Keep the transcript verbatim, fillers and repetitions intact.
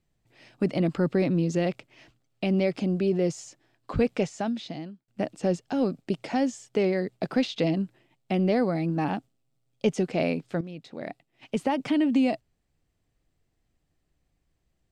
with inappropriate music. And there can be this quick assumption that says, oh, because they're a Christian and they're wearing that, it's okay for me to wear it. Is that kind of the